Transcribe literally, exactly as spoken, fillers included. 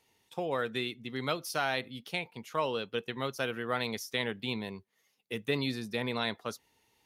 Tor, the, the remote side, you can't control it, but if the remote side, if you're running a standard demon, it then uses Dandelion plus